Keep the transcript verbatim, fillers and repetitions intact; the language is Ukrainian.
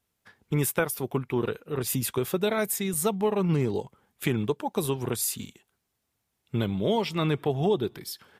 Міністерство культури Російської Федерації заборонило фільм до показу в Росії. Не можна не погодитись,